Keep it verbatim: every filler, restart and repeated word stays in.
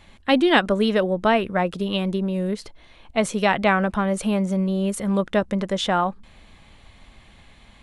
"I do not believe it will bite," Raggedy Andy mused, as he got down upon his hands and knees and looked up into the shell.